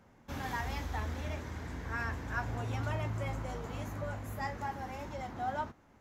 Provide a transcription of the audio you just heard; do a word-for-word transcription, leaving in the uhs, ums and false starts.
La venta, mire, a, apoyemos el emprendedurismo salvadoreño de todos los